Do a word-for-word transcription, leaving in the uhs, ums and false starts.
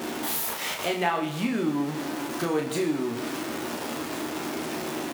And now you go and do